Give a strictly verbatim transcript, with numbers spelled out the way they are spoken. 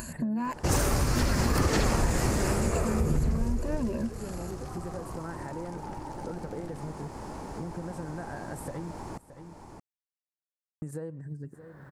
Relax. في ذكاء اصطناعي حاليا تقول لي طب ايه لازمته؟ ممكن مثلا لا استعين استعين ازاي بحاجه زي كده.